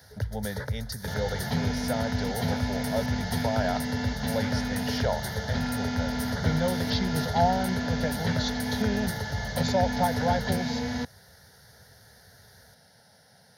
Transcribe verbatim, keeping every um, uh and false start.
woman entered the building through a side door before opening fire. Police then shot and killed her. We know that she was armed with at least two assault-type rifles.